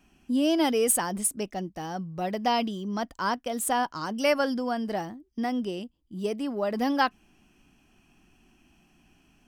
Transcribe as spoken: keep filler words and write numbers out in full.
ಏನರೇ ಸಾಧಸ್ಬೇಕಂತ ಬಡದಾಡಿ ಮತ್ ಆ ಕೆಲ್ಸಾ ಆಗ್ಲೇವಲ್ದು ಅಂದ್ರ ನಂಗೆ ಯದಿ ವಡದ್ಹಂಗ್.